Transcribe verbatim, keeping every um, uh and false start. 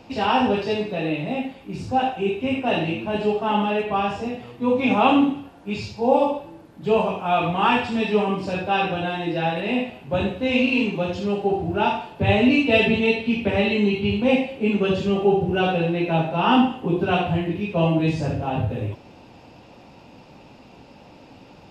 चार वचन करे हैं, इसका एक एक का लेखा जोखा हमारे पास है, क्योंकि हम इसको जो आ, मार्च में जो हम सरकार बनाने जा रहे हैं, बनते ही इन वचनों को पूरा, पहली कैबिनेट की पहली मीटिंग में इन वचनों को पूरा करने का काम उत्तराखंड की कांग्रेस सरकार करेगी।